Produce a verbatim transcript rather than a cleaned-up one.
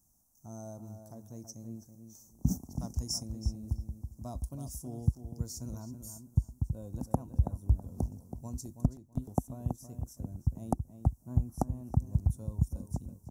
um, calculating, it's by placing about twenty-four fluorescent lamps. So let's count it as we go along. one, two, three, four, five, six, seven, eight, nine, ten, eleven, twelve, thirteen.